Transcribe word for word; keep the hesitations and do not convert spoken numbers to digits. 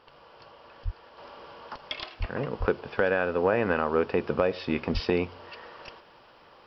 Alright, we'll clip the thread out of the way and then I'll rotate the vise so you can see